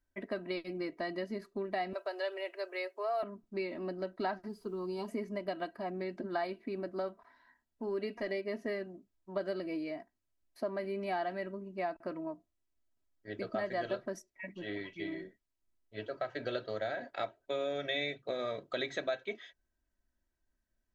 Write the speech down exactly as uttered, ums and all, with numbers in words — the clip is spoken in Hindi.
मिनट का ब्रेक देता है, जैसे स्कूल टाइम में पंद्रह मिनट का ब्रेक हुआ और बे- मतलब क्लासेस शुरू हो गई, ऐसे इसने कर रखा है। मेरी तो लाइफ ही मतलब पूरी तरीके से बदल गई है। समझ ही नहीं आ रहा मेरे को कि क्या करूं अब। ये तो इतना काफी ज्यादा गलत। फ्रस्ट्रेट हो जी चुकी जी। हूँ। ये तो काफी गलत हो रहा है। आपने कलीग से बात की?